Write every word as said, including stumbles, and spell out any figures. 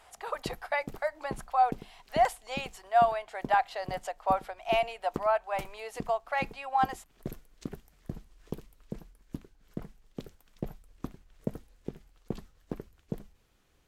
Let's go to Craig Bergman's quote. This needs no introduction. It's a quote from Annie, the Broadway musical. Craig, do you want to...